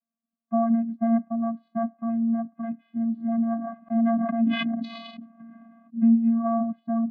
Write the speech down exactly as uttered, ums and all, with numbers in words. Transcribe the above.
For an example of suffering afflictions and other generations, we also